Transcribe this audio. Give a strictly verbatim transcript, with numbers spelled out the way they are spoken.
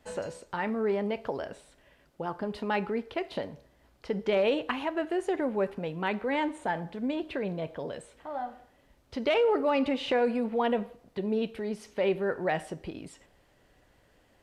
I'm Maria Nicholas. Welcome to my Greek kitchen. Today I have a visitor with me, my grandson, Dimitri Nicholas. Hello. Today we're going to show you one of Dimitri's favorite recipes.